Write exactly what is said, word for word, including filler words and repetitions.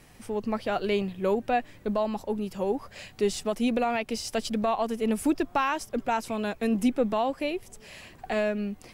Bijvoorbeeld mag je alleen lopen, de bal mag ook niet hoog. Dus wat hier belangrijk is, is dat je de bal altijd in de voeten paast in plaats van een diepe bal geeft. Um,